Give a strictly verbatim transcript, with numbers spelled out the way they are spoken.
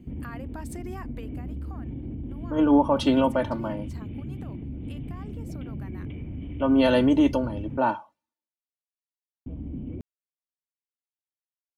ไม่รู้ว่าเขาทิ้งเราไปทำไมเรามีอะไรไม่ดีตรงไหนหรือเปล่า